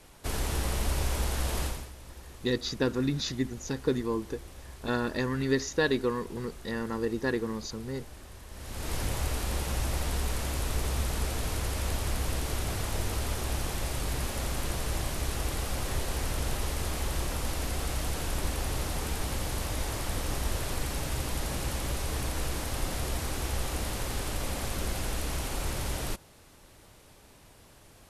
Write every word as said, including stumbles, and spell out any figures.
Vi ho citato l'incipit un sacco di volte. Uh, è un'università, un, è una verità riconosciuta a me.